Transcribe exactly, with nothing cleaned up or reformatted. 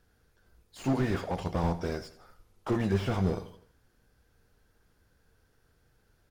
Sourire entre parenthèses, comme il est charmeur.